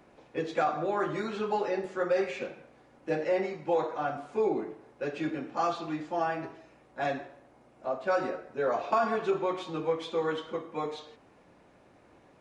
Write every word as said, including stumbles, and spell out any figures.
It's got more usable information than any book on food that you can possibly find. And I'll tell you, there are hundreds of books in the bookstores, cookbooks.